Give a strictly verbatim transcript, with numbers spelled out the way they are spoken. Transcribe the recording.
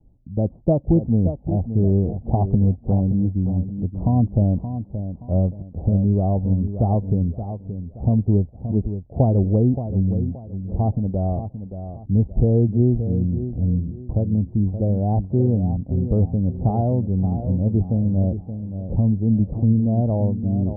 that stuck with me after talking with Brand Easy. The content of her new album, Falcon, comes with, with quite a weight, and talking about miscarriages and, and pregnancies thereafter, and, and birthing a child, and, and everything that comes in between that, all of the